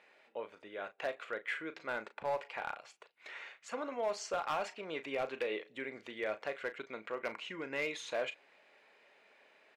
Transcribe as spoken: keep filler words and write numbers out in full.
of the uh, Tech Recruitment Podcast. Someone was uh, asking me the other day during the uh, Tech Recruitment Program Q and A session